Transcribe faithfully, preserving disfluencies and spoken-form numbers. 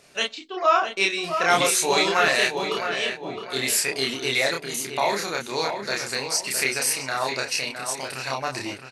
era titular. Ele entrava ele foi uma época. Ele, ele, ele era o principal jogador da Juventus que fez a final da Champions contra o Real Madrid.